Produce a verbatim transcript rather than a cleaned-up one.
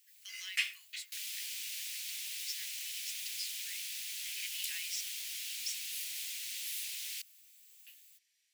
The live oaks were red, but don't use their leaves until spring, and the heavy ice on the leaves.